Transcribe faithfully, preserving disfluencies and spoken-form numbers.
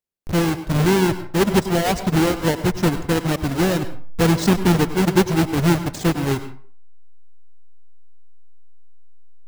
to, to me, maybe gets lost in the overall picture of the twelve nothing win, but it's something that individually for him could certainly